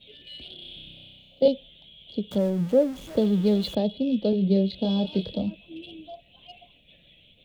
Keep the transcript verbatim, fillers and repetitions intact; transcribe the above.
Ты типа Джой тоже девочка, Афина тоже девочка, а ты кто?